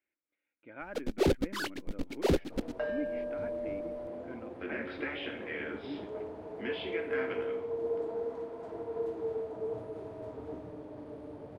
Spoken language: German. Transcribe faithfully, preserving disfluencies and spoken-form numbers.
Gerade Überschwemmungen oder Rutsch durch Starkregen können auch... The next station is Michigan Avenue.